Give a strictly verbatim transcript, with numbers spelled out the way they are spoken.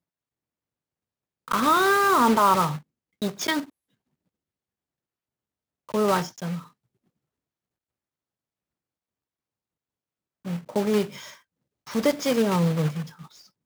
아 알아, 알아. 이 층? 거기 맛있잖아. 응, 거기 부대찌개랑 이거 괜찮았어.